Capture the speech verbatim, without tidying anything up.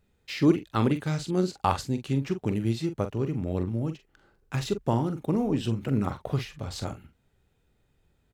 شُرۍ امریکہس منٛز آسنہٕ کِنۍ چھ کنہ وز بطور مول موج اسہ پان کُنُے زوٚن تہٕ ناخۄش باسان۔